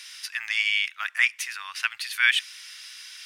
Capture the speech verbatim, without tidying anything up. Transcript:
in the like eighties or seventies version.